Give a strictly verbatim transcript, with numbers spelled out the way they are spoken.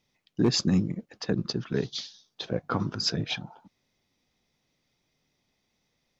listening attentively to their conversation.